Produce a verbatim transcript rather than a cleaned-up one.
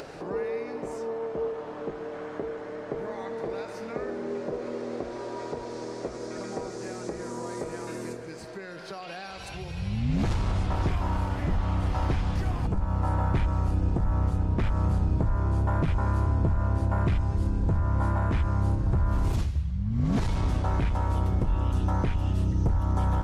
Reigns, Brock Lesnar. Come on down here right now and get this fair shot ass whooped.